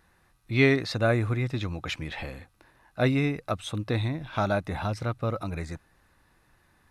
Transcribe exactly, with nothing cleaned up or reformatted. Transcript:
یہ صدائے حریت جموں کشمیر ہے۔ آئیے اب سنتے ہیں حالات حاضرہ پر انگریزی